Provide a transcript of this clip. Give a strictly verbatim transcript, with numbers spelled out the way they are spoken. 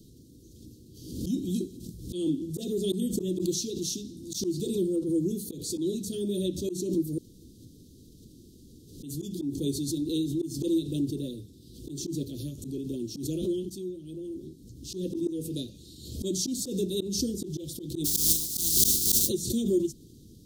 You, you, um, Deborah's not here today because she, had, she, she was getting her, her roof fixed, and the only time they had a place open for her is leaking places, and is, is getting it done today. And she was like, I have to get it done. She was, I don't want to, I don't, she had to be there for that. But she said that the insurance adjuster came, it's covered, it's